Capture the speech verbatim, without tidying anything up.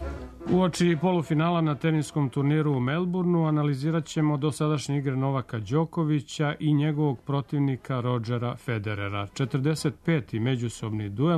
Uoči polufinala na teniskom turniru u Melbourneu analizirat ćemo dosadašnje igre Novaka Đokovića i njegovog protivnika Rodgera Federera. četrdeset peti međusobni duel